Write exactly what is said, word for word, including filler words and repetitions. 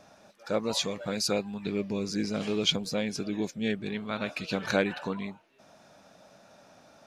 قبل از چهار پنج ساعت مونده به بازی زن داداشم زنگ زد و گفت میای بریم ونک یکم خرید کنیم؟